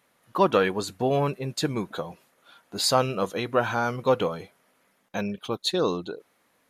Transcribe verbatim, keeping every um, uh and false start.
Godoy was born in Temuco, the son of Abraham Godoy and Clotilde.